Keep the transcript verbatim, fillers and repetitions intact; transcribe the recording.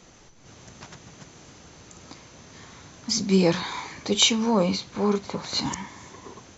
сбер ты чего испортился